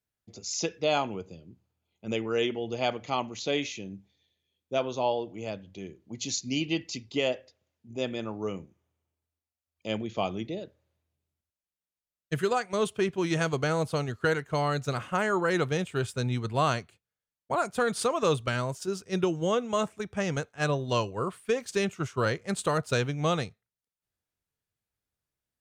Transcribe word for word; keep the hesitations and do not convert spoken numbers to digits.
to sit down with him and they were able to have a conversation, that was all that we had to do. We just needed to get them in a room, and we finally did. If you're like most people, you have a balance on your credit cards and a higher rate of interest than you would like. Why not turn some of those balances into one monthly payment at a lower fixed interest rate and start saving money?